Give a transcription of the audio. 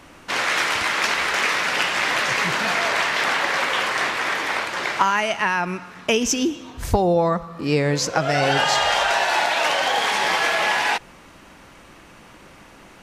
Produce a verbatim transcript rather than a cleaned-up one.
I am eighty-four years of age.